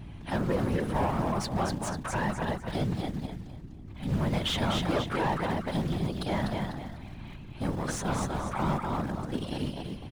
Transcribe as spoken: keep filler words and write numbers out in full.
Every reform was once a private opinion, and when it shall be a private opinion again, it will solve the problem of the age.